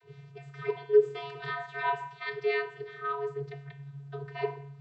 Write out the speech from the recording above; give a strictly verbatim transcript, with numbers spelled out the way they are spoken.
It's kind of the same as giraffes can dance, and how is it different? Okay.